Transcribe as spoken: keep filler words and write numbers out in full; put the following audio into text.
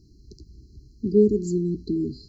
город золотой